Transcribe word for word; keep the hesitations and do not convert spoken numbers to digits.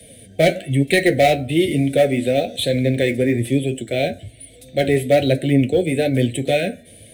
But UK के बाद भी इनका वीज़ा शेंगन का एक बार रिफ्यूज़ हो चुका है, बट इस बार लकीली इनको वीज़ा मिल चुका है।